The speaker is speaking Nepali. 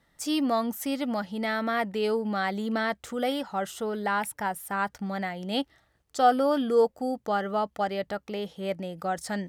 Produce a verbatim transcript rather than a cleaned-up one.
साँच्ची मङ्सिर महिनामा देवमालीमा ठुलै हर्षोल्लासका साथ मनाइने चलो लोकु पर्व पर्यटकले हेर्ने गर्छन्।